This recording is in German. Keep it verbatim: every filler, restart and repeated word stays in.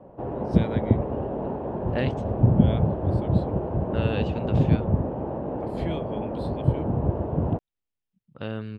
Sehr dagegen. Echt? Ja, was sagst du? Äh, ich bin dafür. Dafür? Warum bist du dafür? Ähm,